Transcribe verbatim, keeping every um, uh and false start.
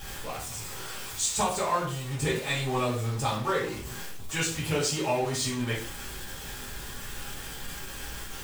left. It's tough to argue you can take anyone other than Tom Brady, just because he always seemed to make